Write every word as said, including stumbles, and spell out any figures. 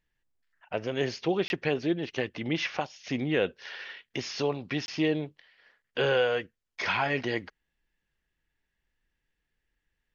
Also eine historische Persönlichkeit, die mich fasziniert, ist so ein bisschen äh, Karl der